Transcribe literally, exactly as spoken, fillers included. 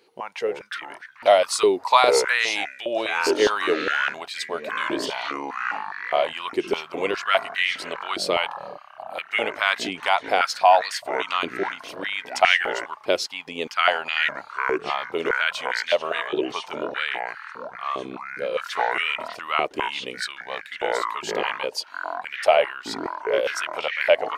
on Trojan T V. All right, so Class A Boys Area one, which is where Canute is at. Uh, you look at the, the winners bracket games on the boys' side. Uh, Boone Apache got past Hollis forty-nine forty-three. The Tigers were pesky the entire night. Uh, Boone Apache was never able to put them away um, uh, for good throughout the evening. So uh, kudos to Coach Steinmetz and the Tigers uh, as they put up a heck of a